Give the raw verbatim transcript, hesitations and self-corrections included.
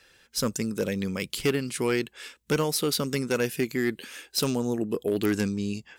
something that I knew my kid enjoyed, but also something that I figured someone a little bit older than me